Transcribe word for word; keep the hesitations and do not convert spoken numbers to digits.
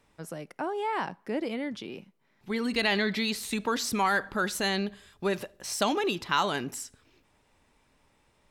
I was like, oh yeah, good energy. Really good energy, super smart person with so many talents.